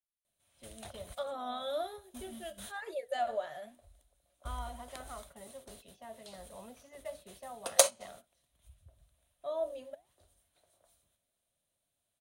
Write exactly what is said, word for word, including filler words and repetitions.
就是一件啊，就是他也在玩。哦，他刚好可能是回学校这个样子。我们其实在学校玩这样。哦，明白。